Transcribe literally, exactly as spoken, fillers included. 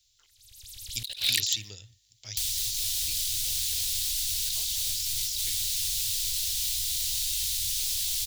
He might be a swimmer, but he's also a big football fan, and Carl Chauncey has his favourite team.